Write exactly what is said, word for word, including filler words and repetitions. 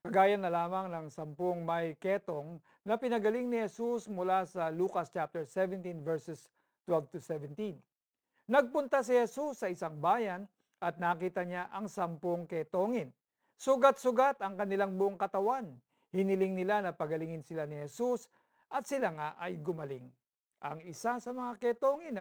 Kagaya na lamang ng sampung may ketong na pinagaling ni Jesus mula sa Lucas chapter seventeen verses twelve to seventeen. Nagpunta si Jesus sa isang bayan at nakita niya ang sampung ketongin. Sugat-sugat ang kanilang buong katawan. Hiniling nila na pagalingin sila ni Jesus at sila nga ay gumaling. Ang isa sa mga ketongin